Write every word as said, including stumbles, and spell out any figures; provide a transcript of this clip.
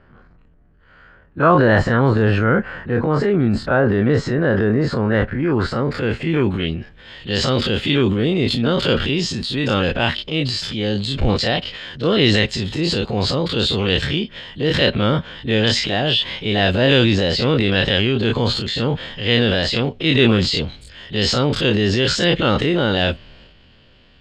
Lors de la séance de juin, le conseil municipal de Messine a donné son appui au centre Philo Green. Le centre Philo Green est une entreprise située dans le parc industriel du Pontiac, dont les activités se concentrent sur le tri, le traitement, le recyclage et la valorisation des matériaux de construction, rénovation et démolition. Le centre désire s'implanter dans la